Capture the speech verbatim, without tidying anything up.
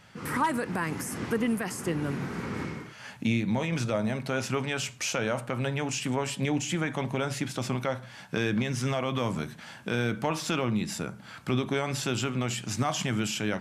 Private banks that invest in them. I moim zdaniem to jest również przejaw pewnej nieuczciwości, nieuczciwej konkurencji w stosunkach międzynarodowych. Polscy rolnicy produkujący żywność znacznie wyższej jakości